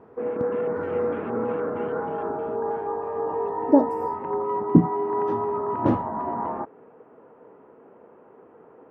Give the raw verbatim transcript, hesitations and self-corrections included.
dos.